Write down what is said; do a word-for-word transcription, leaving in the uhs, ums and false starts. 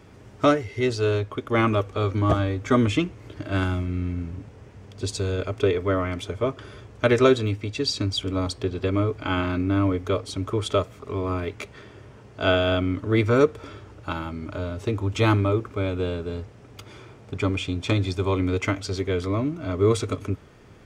Hi, here's a quick roundup of my drum machine, um, just an update of where I am so far. Added loads of new features since we last did a demo, and now we've got some cool stuff like um, reverb, um, a thing called jam mode where the, the, the drum machine changes the volume of the tracks as it goes along. Uh, we also got